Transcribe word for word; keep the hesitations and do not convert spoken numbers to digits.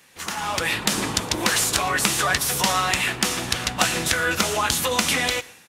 Proud, where stars and stripes fly under the watchful gaze.